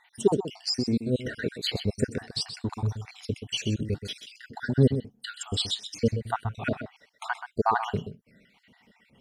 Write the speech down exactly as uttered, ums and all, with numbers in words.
这个是因为它有前面这个是做工的这个区域的观念，叫做是时间方块 （time blocking）。